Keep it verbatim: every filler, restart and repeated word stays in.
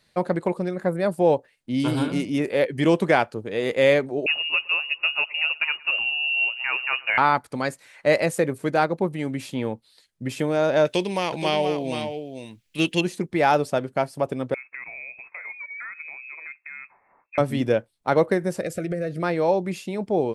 eu acabei colocando ele na casa da minha avó. E, uhum. e, e é, virou outro gato. É, é o... apto, mas é, é sério, fui dar água pro vinho, o bichinho. O bichinho era, era todo mal, mal, mal, mal todo, todo estrupiado, sabe? Ficava se batendo na a vida. Agora, quando ele tem essa, essa liberdade maior, o bichinho, pô,